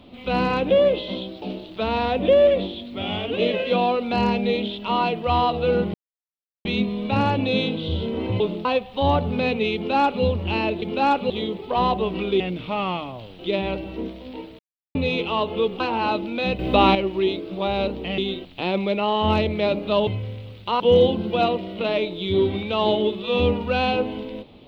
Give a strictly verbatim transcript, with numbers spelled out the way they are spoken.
Spanish, Spanish, Spanish. If you're mannish, I'd rather be Spanish. I fought many battles as battles you probably and how guess. Many of them I have met by request, and when I met those, I would well say you know the rest.